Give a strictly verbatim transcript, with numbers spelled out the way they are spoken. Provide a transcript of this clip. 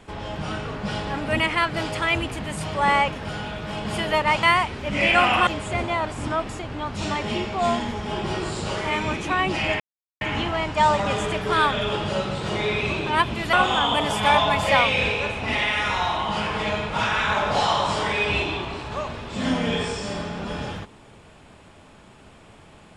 I'm going to have them tie me to this flag so that I got, if they don't come and send out a smoke signal to my people. And we're trying to get the U N delegates to come. After that, I'm going to starve myself.